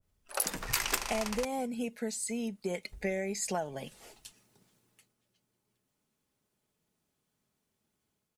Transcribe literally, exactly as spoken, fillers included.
And then he perceived it very slowly.